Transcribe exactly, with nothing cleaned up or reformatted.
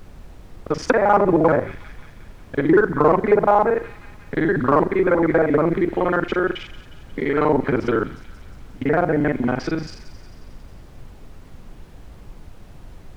Let's stay out of the way. If you're grumpy about it, if you're grumpy that we got young people in our church, you know, because they're, yeah, they make messes.